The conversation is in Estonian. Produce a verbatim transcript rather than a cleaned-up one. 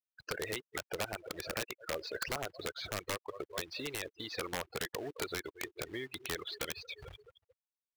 heitmete vähendamise radikaalseks lahenduseks on pakutud bensiini- ja diiselmootoriga uute sõidukite müügi keelustamist.